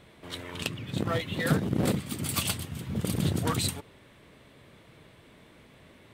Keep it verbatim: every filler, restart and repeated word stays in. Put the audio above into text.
Just right here. Works